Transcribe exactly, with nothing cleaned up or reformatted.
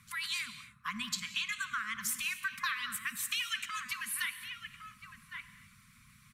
For you, I need you to enter the mind of Stanford Pines and steal the code to his safe.